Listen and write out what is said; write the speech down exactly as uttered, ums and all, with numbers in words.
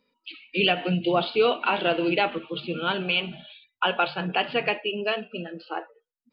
i la puntuació es reduirà proporcionalment al percentatge que tinguen finançat.